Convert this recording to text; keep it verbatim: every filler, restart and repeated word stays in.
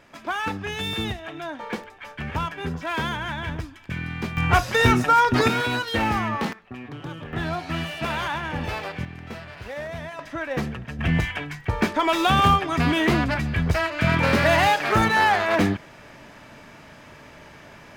Poppin', poppin' time. I feel so good, y'all. I feel good time. Hey, pretty, come along with me. Hey, pretty.